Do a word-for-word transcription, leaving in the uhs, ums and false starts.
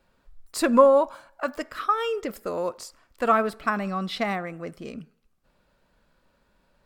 to more of the kind of thoughts that I was planning on sharing with you.